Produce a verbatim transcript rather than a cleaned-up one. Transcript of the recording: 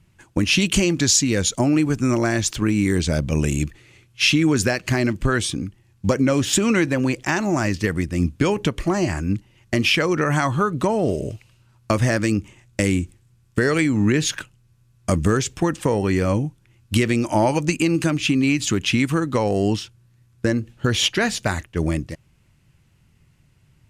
When she came to see us, only within the last three years, I believe, she was that kind of person. But no sooner than we analyzed everything, built a plan, and showed her how her goal of having a fairly risk-averse portfolio, giving all of the income she needs to achieve her goals, then her stress factor went down.